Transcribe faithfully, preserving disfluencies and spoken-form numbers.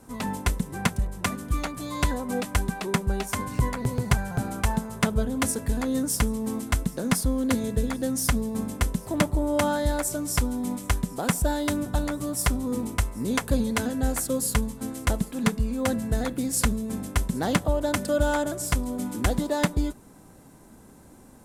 A bar musu kayan su dan su ne daidan su, kuma kowa ya san su ba sa yin algosu. Ni kaina na so su, Abdul Diwan na bi su, na yi odan turaren su, na ji daɗi.